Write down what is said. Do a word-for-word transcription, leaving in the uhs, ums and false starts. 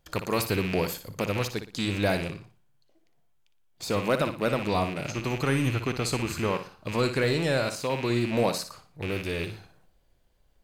просто любовь, потому что киевлянин. Все, в этом, в этом главное. Что-то в Украине какой-то особый флёр. В Украине особый мозг у людей.